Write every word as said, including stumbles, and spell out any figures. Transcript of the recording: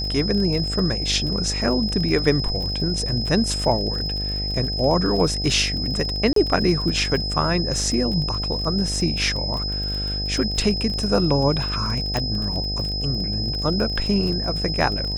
given the information was held to be of importance, and thenceforward an order was issued that anybody who should find a sealed bottle on the seashore should take it to the Lord High Admiral of England under pain of the gallows.